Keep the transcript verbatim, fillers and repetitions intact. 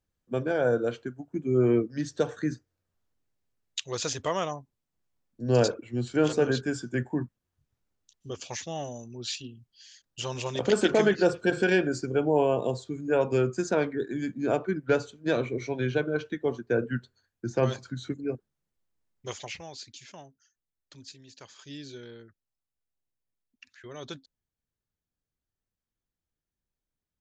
Ma mère, elle achetait beaucoup de Mister Freeze. Ouais, ça, c'est pas mal, hein. Ça, Ouais, c'est je me souviens, bien ça, aussi. l'été, c'était cool. Bah, franchement, moi aussi. J'en, j'en ai Après, pris c'est pas quelques. mes glaces préférées, mais c'est vraiment un, un souvenir de. Tu sais, c'est un, une- un peu une glace souvenir. J'en j'en ai jamais acheté quand j'étais adulte. Mais c'est un Ouais. petit truc souvenir. Bah, franchement, c'est kiffant, hein. Ton petit Mister Freeze. euh, Puis voilà, toi,